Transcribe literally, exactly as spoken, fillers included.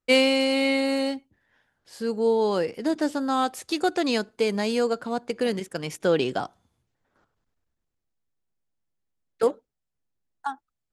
えー、すごい。だってその月ごとによって内容が変わってくるんですかね、ストーリーが。とあ、